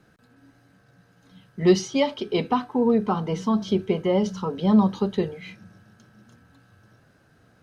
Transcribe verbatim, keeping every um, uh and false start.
Le cirque est parcouru par des sentiers pédestres bien entretenus.